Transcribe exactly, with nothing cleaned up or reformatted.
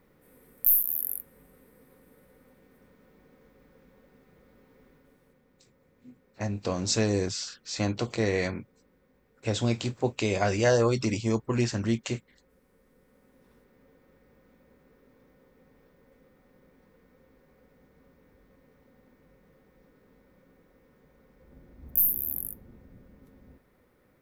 Entonces, siento que, que es un equipo que a día de hoy, dirigido por Luis Enrique,